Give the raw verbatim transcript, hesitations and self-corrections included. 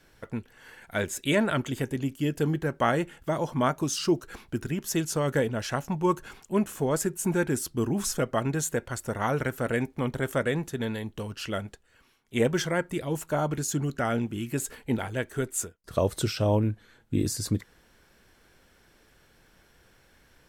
Als ehrenamtlicher Delegierter mit dabei war auch Markus Schuck, Betriebsseelsorger in Aschaffenburg und Vorsitzender des Berufsverbandes der Pastoralreferenten und Referentinnen in Deutschland. Er beschreibt die Aufgabe des synodalen Weges in aller Kürze. Drauf zu schauen, wie ist es mit